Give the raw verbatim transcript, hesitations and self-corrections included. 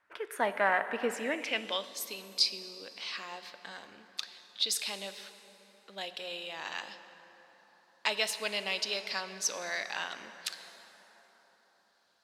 I think it's like a, because you and Tim both seem to have um, just kind of like a, uh, I guess when an idea comes or um,